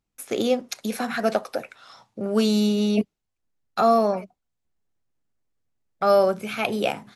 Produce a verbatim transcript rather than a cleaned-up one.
بس ايه، يفهم حاجات اكتر. و اه اه دي حقيقة.